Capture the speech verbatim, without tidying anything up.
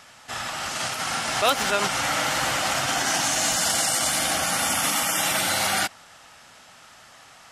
Both of them.